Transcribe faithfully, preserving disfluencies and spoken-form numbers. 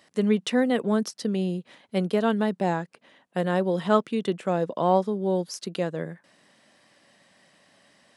Then return at once to me, and get on my back, and I will help you to drive all the wolves together."